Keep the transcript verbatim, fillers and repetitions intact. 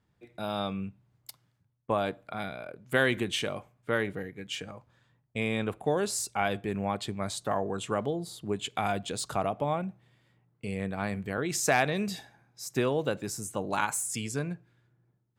Um, but uh, very good show. Very, very good show. And of course, I've been watching my Star Wars Rebels, which I just caught up on. And I am very saddened still that this is the last season